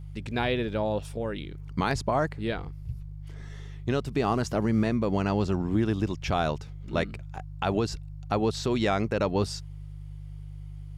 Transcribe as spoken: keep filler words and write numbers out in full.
ignited it all for you? My spark? Yeah. You know, to be honest, I remember when I was a really little child. Mm. Like I, I was, I was so young that I was